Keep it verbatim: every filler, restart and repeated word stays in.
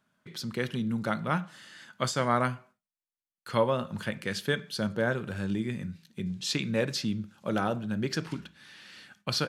som gasmelodien nogle gange var, og så var der coveret omkring Gas fem, Søren Bertelot, der havde ligget en, en sen nattetime og leget med den her mixerpult, og så